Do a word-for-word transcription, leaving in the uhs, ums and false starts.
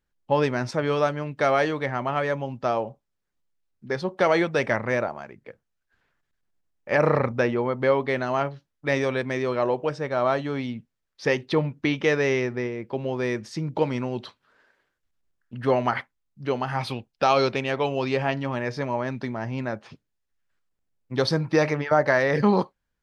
Joder, me han sabido darme un caballo que jamás había montado. De esos caballos de carrera, marica. Herda, yo veo que nada más medio, le medio galopo ese caballo y se echa un pique de, de como de cinco minutos. Yo más, yo más asustado, yo tenía como diez años en ese momento, imagínate. Yo sentía que me iba a caer.